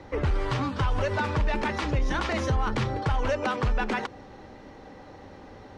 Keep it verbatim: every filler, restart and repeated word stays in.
Baule ba mou be akati me jan bejan wa. Baule ba mou be akati